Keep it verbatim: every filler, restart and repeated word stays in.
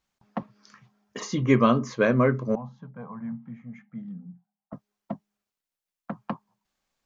Sie gewann zweimal Bronze bei Olympischen Spielen.